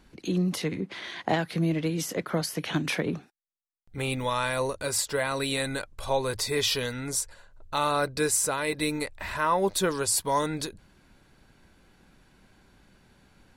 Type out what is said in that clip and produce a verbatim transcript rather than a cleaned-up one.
into our communities across the country. Meanwhile, Australian politicians are deciding how to respond